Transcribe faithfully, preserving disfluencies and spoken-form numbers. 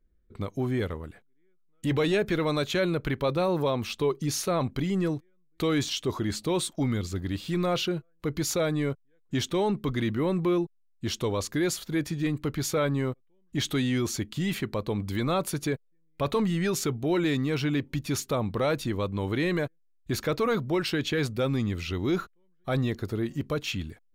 уверовали. Ибо я первоначально преподал вам, что и сам принял, то есть, что Христос умер за грехи наши, по Писанию, и что Он погребен был, и что воскрес в третий день по Писанию, и что явился Кифе, потом двенадцати, потом явился более нежели пятистам братьев в одно время, из которых большая часть до ныне в живых, а некоторые и почили.